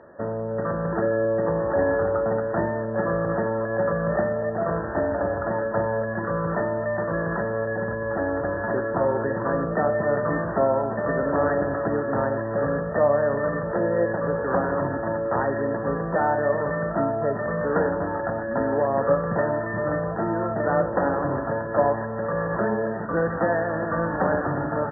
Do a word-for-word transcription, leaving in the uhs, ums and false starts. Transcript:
Down, fox, trees, the dead.